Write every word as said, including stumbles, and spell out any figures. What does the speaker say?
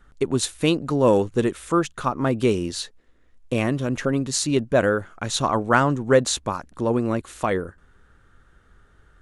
It was faint glow that at first caught my gaze, and, on turning to see it better, I saw a round red spot glowing like fire.